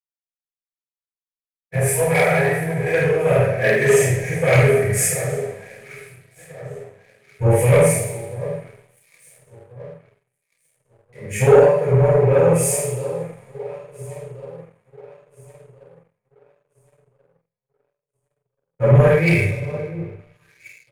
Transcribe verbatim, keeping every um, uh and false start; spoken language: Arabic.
بس هو كان عليه فيلم كده اللي هو اسمه شوف على نتفليكس. هو فرنسا. مش هو اكتر مره بلوس. طب ما ايه